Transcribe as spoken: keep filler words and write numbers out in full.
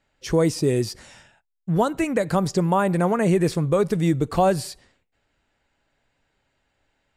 choices. One thing that comes to mind, and I want to hear this from both of you because